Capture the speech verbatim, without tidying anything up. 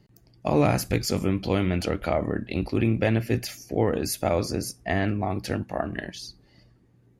All aspects of employment are covered, including benefits for spouses and long-term partners.